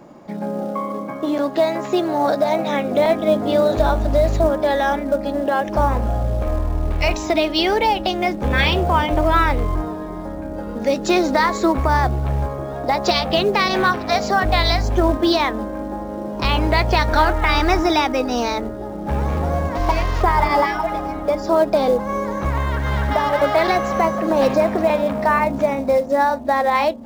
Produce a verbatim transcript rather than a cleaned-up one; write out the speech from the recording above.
You can see more than one hundred reviews of this hotel on booking dot com. Its review rating is nine point one, which is the superb. The check-in time of this hotel is two p m and the check-out time is eleven a m Pets are allowed in this hotel. The hotel accepts major credit cards and reserves the right